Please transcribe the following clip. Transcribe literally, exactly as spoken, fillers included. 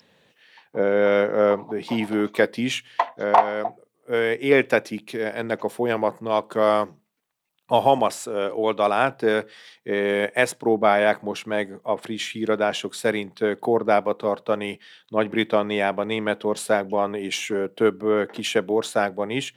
hívőket is, éltetik ennek a folyamatnak a Hamas oldalát. Ezt próbálják most meg a friss híradások szerint kordába tartani Nagy-Britanniában, Németországban és több kisebb országban is.